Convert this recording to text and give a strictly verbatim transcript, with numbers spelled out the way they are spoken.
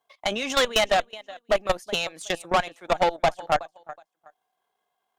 And usually we end up, like most games, just running through the whole western part.